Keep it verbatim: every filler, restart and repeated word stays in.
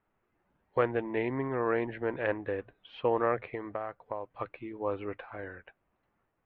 When the naming arrangement ended, Sonar came back while Pucky was retired.